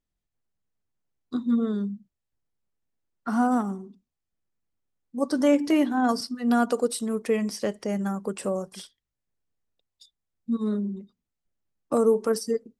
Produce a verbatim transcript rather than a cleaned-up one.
हम्म। हाँ, वो तो देखते ही, हाँ उसमें ना तो कुछ न्यूट्रिएंट्स रहते हैं ना कुछ और। हम्म। और ऊपर से